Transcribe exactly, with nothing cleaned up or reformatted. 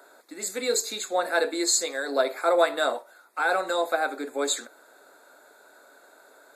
Do these videos teach one how to be a singer? Like, how do I know? I don't know if I have a good voice or not.